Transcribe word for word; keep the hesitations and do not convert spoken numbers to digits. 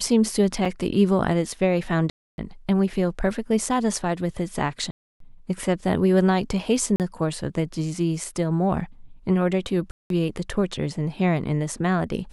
seems to attack the evil at its very foundation, and we feel perfectly satisfied with its action, except that we would like to hasten the course of the disease still more, in order to abbreviate the tortures inherent in this malady,